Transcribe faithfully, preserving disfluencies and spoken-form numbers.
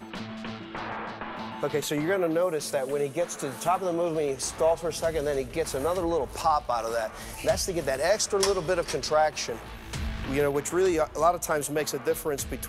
Okay, so you're going to notice that when he gets to the top of the movement, he stalls for a second, then he gets another little pop out of that. And that's to get that extra little bit of contraction, you know, which really a lot of times makes a difference between